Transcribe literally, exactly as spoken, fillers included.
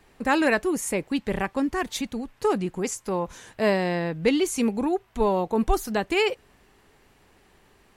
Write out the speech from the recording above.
Allora tu sei qui per raccontarci tutto di questo eh, bellissimo gruppo composto da te